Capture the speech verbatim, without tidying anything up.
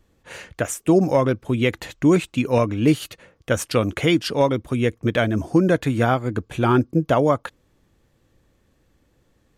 Das Domorgelprojekt Durch die Orgel Licht, das John Cage Orgelprojekt mit einem hunderte Jahre geplanten Dauer